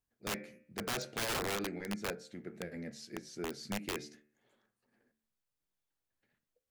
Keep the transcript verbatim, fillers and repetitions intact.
Like the best player rarely wins that stupid thing. It's it's the sneakiest.